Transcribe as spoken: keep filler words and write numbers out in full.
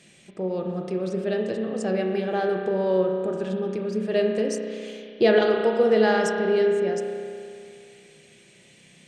por motivos diferentes, ¿no? O sea, habían migrado por, por tres motivos diferentes y hablando un poco de la experiencia